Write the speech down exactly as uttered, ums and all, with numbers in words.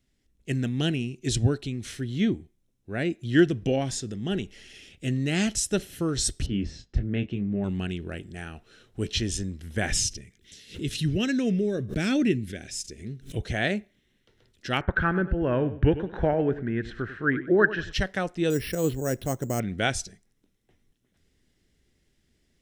and the money is working for you, right? You're the boss of the money. And that's the first piece to making more money right now, which is investing. If you want to know more about investing, okay, drop a comment below, book a call with me. It's for free. Or just check out the other shows where I talk about investing.